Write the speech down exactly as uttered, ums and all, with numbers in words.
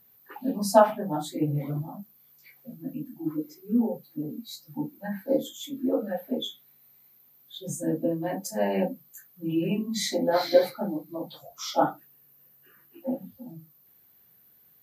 בנוסף למה שהיא אמרה, תגובתיות והשתוות נפש או שוויון נפש, שזה באמת מילים שלאו דווקא נותנות תחושה.